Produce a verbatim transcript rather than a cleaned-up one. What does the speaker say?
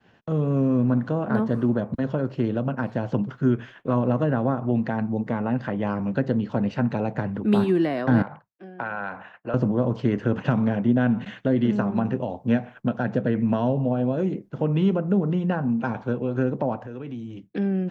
เออมันก็อาจเนาะจะดูแบบไม่ค่อยโอเคแล้วมันอาจจะสมมติคือเราเราก็เดาว่าวงการวงการร้านขายยามันก็จะมีคอนเนคชันกันละกันถูกปะมีอยู่แล้วอ่าแหละอือ่ามแล้วสมมติว่าโอเคเธอไปทำงานที่นั่นแล้วอยู่อืดีสามวันเธออมอกเนี้ยมันอาจจะไปเมาส์มอยว่าเอ้ยคนนี้มันนู่นนี่นั่นอ่าเธอเออเธอก็ประวัติเธอก็ไม่ดี อืม